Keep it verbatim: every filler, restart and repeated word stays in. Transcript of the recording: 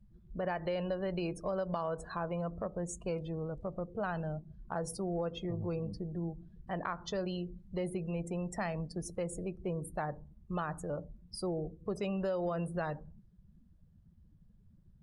But at the end of the day, it's all about having a proper schedule, a proper planner as to what you're going to do, and actually designating time to specific things that matter. So putting the ones that